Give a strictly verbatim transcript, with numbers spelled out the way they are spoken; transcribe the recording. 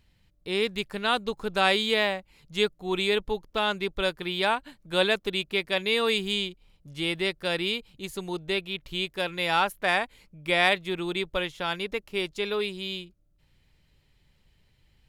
एह् दिक्खना दुखदाई ऐ जे कूरियर भुगतान दी प्रक्रिया गलत तरीके कन्नै होई ही, जेह्दे करी इस मुद्दे गी ठीक करने आस्तै गैर-जरूरी परेशानी ते खेचल होई ही।